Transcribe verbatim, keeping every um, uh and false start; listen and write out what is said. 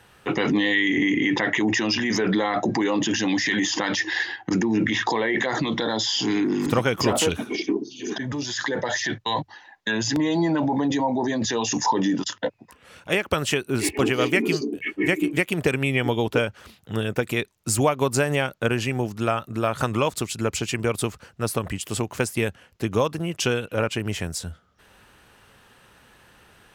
pewnie i, i takie uciążliwe dla kupujących, że musieli stać w długich kolejkach. No teraz trochę krótszych. W tych dużych sklepach się to zmieni, no bo będzie mogło więcej osób wchodzić do sklepu. A jak pan się spodziewa, w jakim, w jakim, w jakim terminie mogą te takie złagodzenia reżimów dla, dla handlowców czy dla przedsiębiorców nastąpić? To są kwestie tygodni czy raczej miesięcy?